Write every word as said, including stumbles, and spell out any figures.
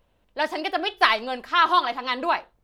แล้วฉันก็จะไม่จ่ายเงินค่าห้องอะไรทั้งนั้นด้วย